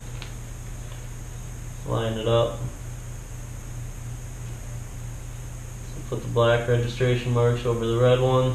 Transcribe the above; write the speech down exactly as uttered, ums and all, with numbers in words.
Line it up. So put the black registration marks over the red one.